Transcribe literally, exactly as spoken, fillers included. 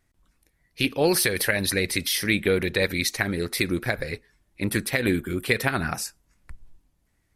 He also translated Sri Goda Devi's Tamil Tiruppavai into Telugu Kirtanas.